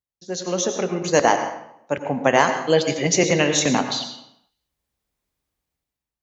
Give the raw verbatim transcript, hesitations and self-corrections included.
Es desglossa per grups d'edat, per comparar les diferències generacionals.